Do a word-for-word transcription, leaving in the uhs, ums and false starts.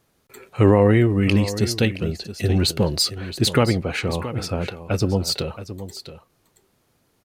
Harari released a statement in response, describing Bashar Assad as a monster.